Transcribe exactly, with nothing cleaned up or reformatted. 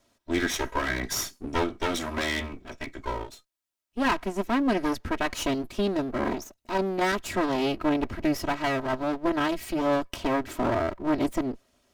leadership ranks, those, those remain, I think, the goals. Yeah, because if I'm one of those production team members, I'm naturally going to produce at a higher level when I feel cared for, when it's an